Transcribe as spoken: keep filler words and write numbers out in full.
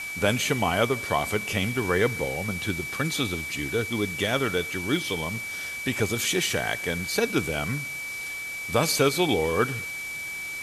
Then Shemaiah the prophet came to Rehoboam and to the princes of Judah who had gathered at Jerusalem because of Shishak, and said to them, Thus says the Lord,